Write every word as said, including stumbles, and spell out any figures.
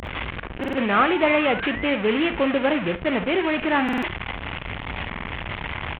நாளிதழை அச்சிட்டு வெளியே கொண்டு வர எத்தனை பேர் உழைக்கிறாங்க.